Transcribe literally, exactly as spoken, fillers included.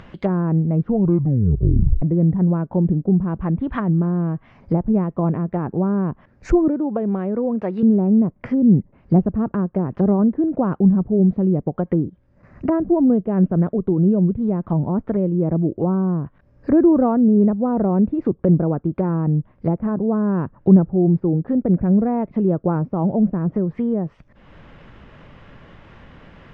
การในช่วงฤดูเดือนธันวาคมถึงกุมภาพันธ์ที่ผ่านมาและพยากรณ์อากาศว่าช่วงฤดูใบไม้ร่วงจะยิ่งแล้งหนักขึ้นและสภาพอากาศจะร้อนขึ้นกว่าอุณหภูมิเฉลี่ยปกติด้านผู้อำนวยการสำนักอุตุนิยมวิทยาของออสเตรเลียระบุว่าฤดูร้อนนี้นับว่าร้อนที่สุดเป็นประวัติการณ์และคาดว่าอุณหภูมิสูงขึ้นเป็นครั้งแรกเฉลี่ยกว่าสององศาเซลเซียส